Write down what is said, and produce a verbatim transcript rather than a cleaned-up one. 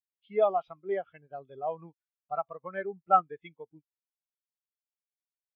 guía a la Asamblea General de la ONU para proponer un plan de cinco puntos